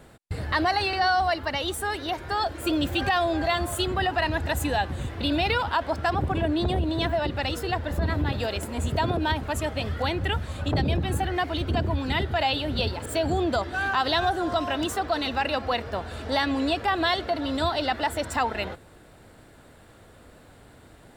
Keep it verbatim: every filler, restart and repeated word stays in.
Amal ha llegado a Valparaíso y esto significa un gran símbolo para nuestra ciudad. Primero, apostamos por los niños y niñas de Valparaíso y las personas mayores. Necesitamos más espacios de encuentro y también pensar en una política comunal para ellos y ellas. Segundo, hablamos de un compromiso con el barrio Puerto. La muñeca Amal terminó en la Plaza Echaurren.